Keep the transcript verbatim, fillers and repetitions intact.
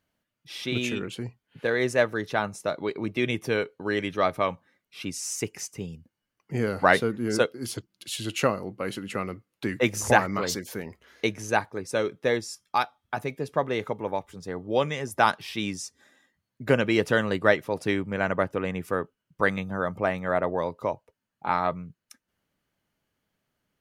She, Maturity. There is every chance that we, we do need to really drive home. She's sixteen. Yeah, right. So, yeah, so it's a, she's a child basically trying to do exactly, quite a massive thing. Exactly. So there's, I, I think there's probably a couple of options here. One is that she's going to be eternally grateful to Milena Bartolini for bringing her and playing her at a World Cup. Um,